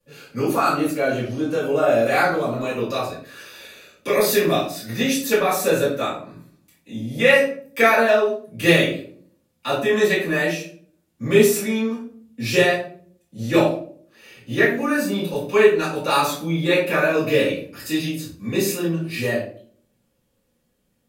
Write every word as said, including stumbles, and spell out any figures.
Doufám dneska, že budete, vole, reagovat na moje dotazy. Prosím vás, když třeba se zeptám, je Karel gay? A ty mi řekneš, myslím, že jo. Jak bude znít odpověď na otázku, je Karel gay? Chci říct, myslím, že